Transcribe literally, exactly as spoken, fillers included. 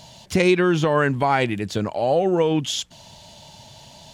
Spectators are invited. It's an all roads